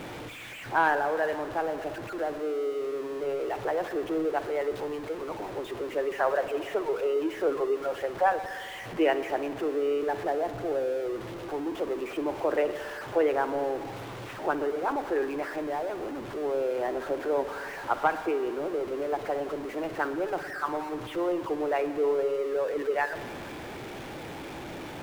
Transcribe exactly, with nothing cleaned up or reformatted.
a la hora de montar la infraestructura de, de la playa, sobre todo de la playa de Poniente, bueno, como consecuencia de esa obra que hizo, eh, hizo el gobierno central de alisamiento de la playa, pues por mucho que quisimos correr, pues llegamos cuando llegamos, pero en líneas generales, bueno, pues a nosotros, aparte de, ¿no? de tener las calles en condiciones, también nos fijamos mucho en cómo le ha ido el, el verano